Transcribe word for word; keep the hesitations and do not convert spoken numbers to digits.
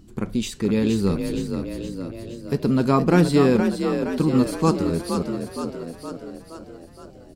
практической реализации. Это многообразие трудно схватывается.